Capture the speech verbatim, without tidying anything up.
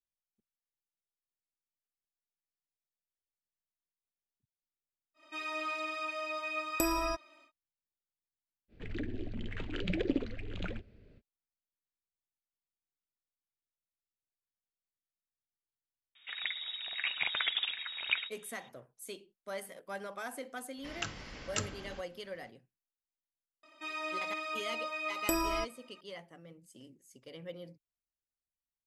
Exacto, sí. Puedes, cuando pagas el pase libre, puedes venir a cualquier horario. La cantidad, que- la cantidad de veces que quieras también, si, si querés venir.